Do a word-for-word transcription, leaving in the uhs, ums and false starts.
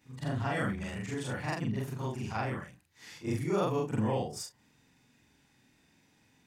ten hiring managers are having difficulty hiring. If you have open roles,